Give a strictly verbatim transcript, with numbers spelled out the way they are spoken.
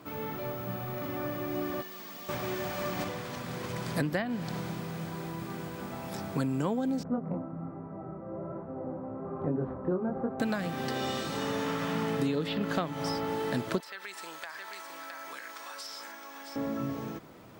And then, when no one is looking, in the stillness of the night, the ocean comes and puts everything back where it was.